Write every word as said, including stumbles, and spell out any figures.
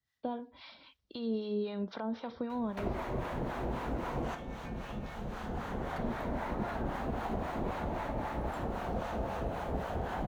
tal. Y en Francia fuimos a Niza.